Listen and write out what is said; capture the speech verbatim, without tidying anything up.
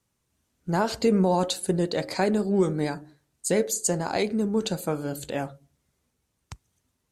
Nach dem Mord findet er keine Ruhe mehr, selbst seine eigene Mutter verwirft er.